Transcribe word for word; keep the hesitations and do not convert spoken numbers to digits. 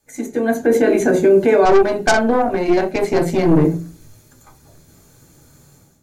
Existe una especialización que va aumentando a medida que se asciende.